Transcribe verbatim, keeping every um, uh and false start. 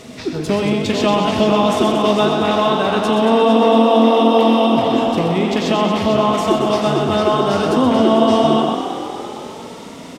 تویی که شاه خراسان بود برادر تو، تویی که شاه خراسان بود برادر تو.